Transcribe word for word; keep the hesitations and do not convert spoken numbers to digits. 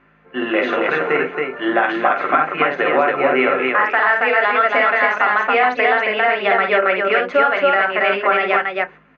Les ofrece las farmacias de Guardia de Hoy. Hasta las diez de la noche, las farmacias de la avenida Villamayor veintiocho, avenida Federico Anaya.